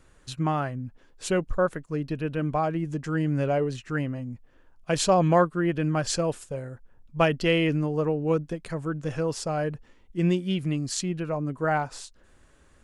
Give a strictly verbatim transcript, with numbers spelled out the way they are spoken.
was mine. So perfectly did it embody the dream that I was dreaming. I saw Marguerite and myself there, by day in the little wood that covered the hillside, in the evening seated on the grass,